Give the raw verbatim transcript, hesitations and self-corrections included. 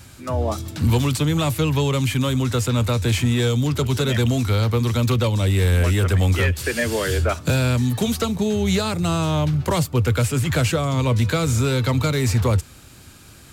nouă. Vă mulțumim la fel, vă urăm și noi multă sănătate și multă putere de muncă, pentru că întotdeauna e, e de muncă. Este nevoie, da. Cum stăm cu iarna proaspătă, ca să zic așa, la Bicaz, cam care e situația?